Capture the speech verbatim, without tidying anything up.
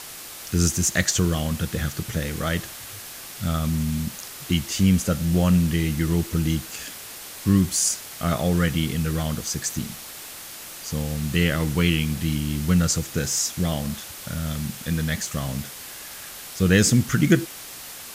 this is this extra round that they have to play, right? Um, the teams that won the Europa League groups are already in the round of sixteen. So they are waiting the winners of this round um, in the next round. So there's some pretty good